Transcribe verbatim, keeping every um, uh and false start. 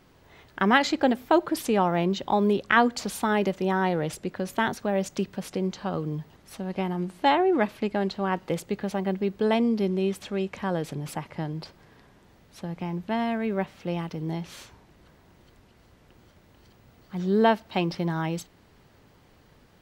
I'm actually going to focus the orange on the outer side of the iris because that's where it's deepest in tone. So again, I'm very roughly going to add this because I'm going to be blending these three colours in a second. So again, very roughly adding this. I love painting eyes.